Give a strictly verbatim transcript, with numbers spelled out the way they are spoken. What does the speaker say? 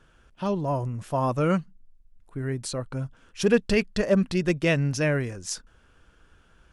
"How long, father," queried Sarka, "should it take to empty the Gens areas?"